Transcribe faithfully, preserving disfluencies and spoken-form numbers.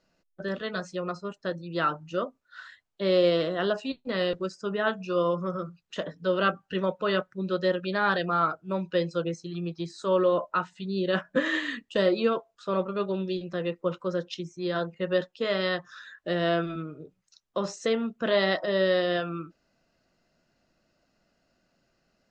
terrena sia una sorta di viaggio e alla fine questo viaggio cioè, dovrà prima o poi appunto terminare, ma non penso che si limiti solo a finire. Cioè, io sono proprio convinta che qualcosa ci sia, anche perché ehm, ho sempre ehm,